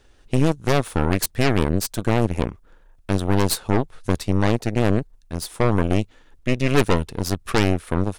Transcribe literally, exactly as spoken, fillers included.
He had therefore experience to guide him, as well as hope that he might again, as formerly, be delivered as a prey from the